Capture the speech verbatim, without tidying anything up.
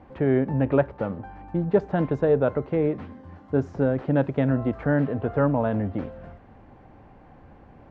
to neglect them. You just tend to say that, okay, this uh, kinetic energy turned into thermal energy.